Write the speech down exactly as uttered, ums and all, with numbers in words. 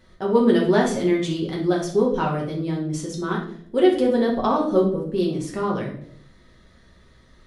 A woman of less energy and less willpower than young Missus Mott would have given up all hope of being a scholar.